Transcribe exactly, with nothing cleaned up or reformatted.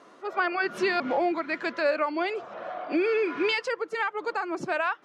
Au fost mai mulți unguri decât români. Mie cel puțin mi-a plăcut atmosfera.